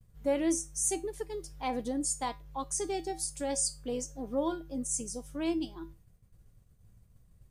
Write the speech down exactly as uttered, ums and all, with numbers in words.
There is significant evidence that oxidative stress plays a role in schizophrenia.